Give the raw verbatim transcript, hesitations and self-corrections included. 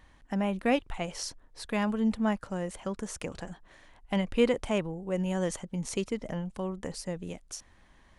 I made great pace, scrambled into my clothes helter-skelter, and appeared at table when the others had been seated and unfolded their serviettes.